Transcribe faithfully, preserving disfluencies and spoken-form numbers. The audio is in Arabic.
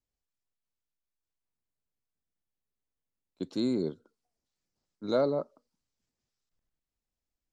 كتير. لا لا.